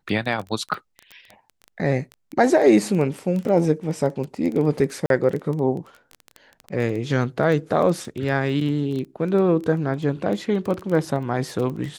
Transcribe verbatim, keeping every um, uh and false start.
Piano é a música. É. Mas é isso, mano. Foi um prazer conversar contigo. Eu vou ter que sair agora que eu vou é, jantar e tal. E aí, quando eu terminar de jantar, acho que a gente pode conversar mais sobre,